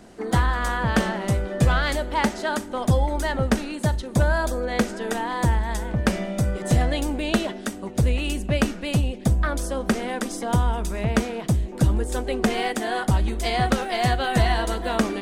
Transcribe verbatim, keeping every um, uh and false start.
Like trying to patch up the old memories of trouble and strife. You're telling me, oh please baby, I'm so very sorry. Come with something better. Are you ever, ever, ever gonna